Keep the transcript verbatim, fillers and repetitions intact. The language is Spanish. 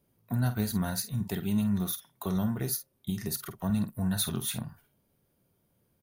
Una vez más intervienen los Colombres y les proponen una solución.